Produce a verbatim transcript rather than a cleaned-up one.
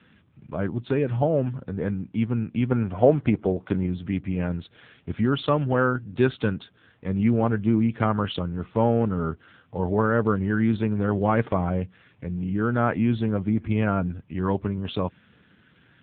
I would say at home, and, and even even home people can use V P Ns. If you're somewhere distant and you want to do e-commerce on your phone or or wherever, and you're using their Wi-Fi and you're not using a V P N, you're opening yourself